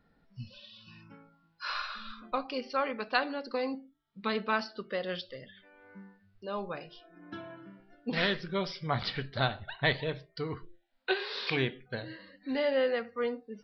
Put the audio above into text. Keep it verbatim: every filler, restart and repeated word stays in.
Okay, sorry, but I'm not going by bus to Perez there. No way. Let's go some other time. I have to sleep then. No, no, no, for instance,